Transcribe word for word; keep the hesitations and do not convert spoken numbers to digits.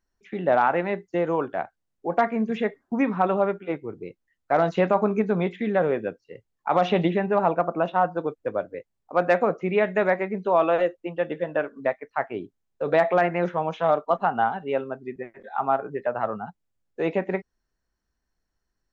Midfielder আর M এর যে রোলটা, ওটা কিন্তু সে খুবই ভালোভাবে প্লে করবে, কারণ সে তখন কিন্তু মিডফিল্ডার হয়ে যাচ্ছে। আবার সে ডিফেন্সেও হালকা পাতলা সাহায্য করতে পারবে। আবার দেখো থ্রি অ্যাট দ্য ব্যাকে কিন্তু অলওয়েজ তিনটা ডিফেন্ডার ব্যাকে থাকেই, তো ব্যাক লাইনেও সমস্যা হওয়ার কথা না রিয়াল মাদ্রিদের, আমার যেটা ধারণা। তো এক্ষেত্রে